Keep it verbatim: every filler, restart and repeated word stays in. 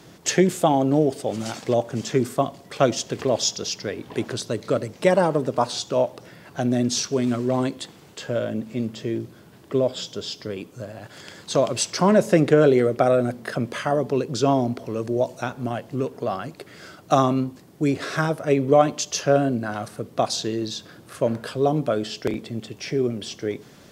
too far north on that block and too far close to Gloucester Street, because they've got to get out of the bus stop and then swing a right turn into Gloucester Street there. So I was trying to think earlier about a comparable example of what that might look like. Um, we have a right turn now for buses from Colombo Street into Chewham Street.